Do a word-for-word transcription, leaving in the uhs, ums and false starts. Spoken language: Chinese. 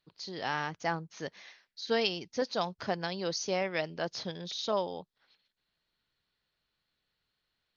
质啊这样子，所以这种可能有些人的承受